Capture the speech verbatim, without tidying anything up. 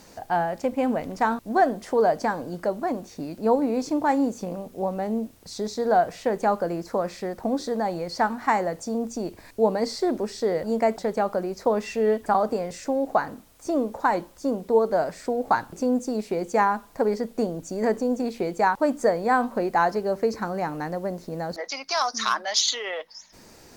呃，这篇文章问出了这样一个问题：由于新冠疫情，我们实施了社交隔离措施，同时呢也伤害了经济，我们是不是应该社交隔离措施早点舒缓，尽快尽多的舒缓？经济学家，特别是顶级的经济学家，会怎样回答这个非常两难的问题呢？这个调查呢是